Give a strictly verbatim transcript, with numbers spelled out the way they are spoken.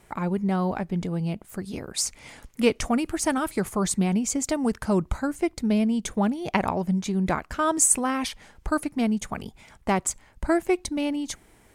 I would know. I've been doing it for years. Get twenty percent off your first Manny system with code perfect manny twenty at olive and june dot com slash perfect manny twenty. That's perfect manny twenty.